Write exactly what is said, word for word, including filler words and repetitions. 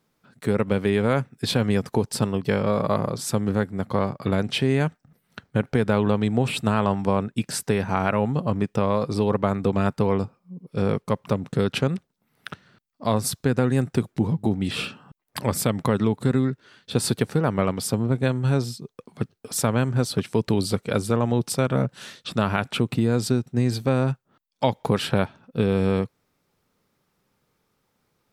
körbevéve, és emiatt koccan ugye a, a szemüvegnek a, a lencséje, mert például ami most nálam van iksz té három, amit az Orbán Domától ö, kaptam kölcsön, az például ilyen tök puha gumis a szemkagyló körül, és ezt, hogyha fölemelem a szemüvegemhez, vagy a szememhez, hogy fotózzak ezzel a módszerrel, és na a hátsó kijelzőt nézve, akkor se ö,